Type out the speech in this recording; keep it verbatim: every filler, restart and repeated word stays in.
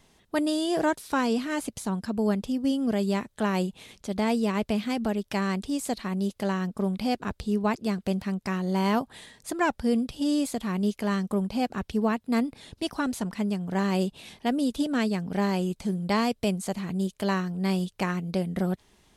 วันนี้รถไฟห้าสิบสองขบวนที่วิ่งระยะไกลจะได้ย้ายไปให้บริการที่สถานีกลางกรุงเทพอภิวัตรอย่างเป็นทางการแล้วสำหรับพื้นที่สถานีกลางกรุงเทพอภิวัตรนั้นมีความสำคัญอย่างไรและมีที่มาอย่างไรถึงได้เป็นสถานีกลางในการเดินรถ